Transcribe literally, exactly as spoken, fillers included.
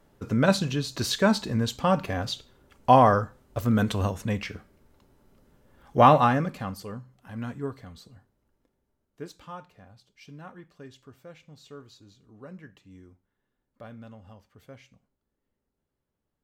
that the messages discussed in this podcast are of a mental health nature. While I am a counselor, I am not your counselor. This podcast should not replace professional services rendered to you by a mental health professional.